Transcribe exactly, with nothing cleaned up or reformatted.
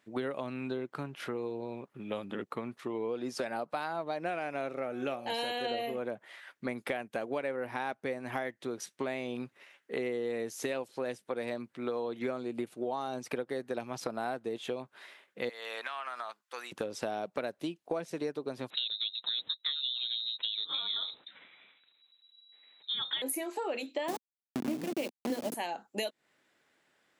We're under control, under control. Y suena pa, pa, no, no, no, rolón. O sea, te lo juro. Me encanta. Whatever Happened, Hard to Explain, eh, Selfless, por ejemplo, You Only Live Once, creo que es de las más sonadas, de hecho. Eh, no, no, no, todito. O sea, para ti, ¿cuál sería tu canción favorita? Mi canción favorita, yo creo que, no, o sea, de